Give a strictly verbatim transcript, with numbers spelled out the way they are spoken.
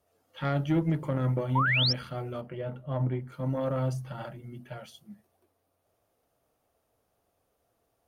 تعجب میکنم با این همه خلاقیت آمریکا ما را از تحریم میترسونه.